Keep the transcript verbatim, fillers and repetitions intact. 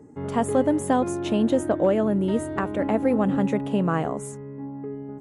Tesla themselves changes the oil in these after every one hundred K miles.